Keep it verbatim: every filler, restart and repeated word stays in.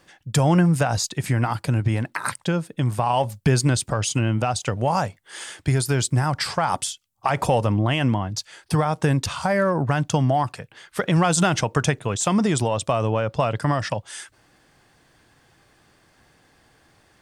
Don't invest if you're not going to be an active, involved business person and investor. Why? Because there's now traps, I call them landmines, throughout the entire rental market, for, in residential particularly. Some of these laws, by the way, apply to commercial.